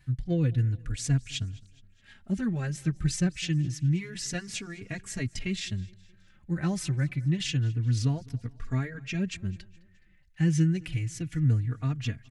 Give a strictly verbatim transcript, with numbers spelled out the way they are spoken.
employed in the perception. Otherwise, the perception is mere sensory excitation, or else a recognition of the result of a prior judgment, as in the case of familiar objects.